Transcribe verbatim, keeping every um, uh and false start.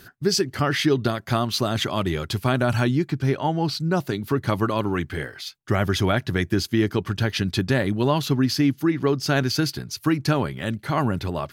Visit carshield.com slash audio to find out how you could pay almost nothing for covered auto repairs. Drivers who activate this vehicle protection today will also receive free roadside assistance, free towing, and car rental options.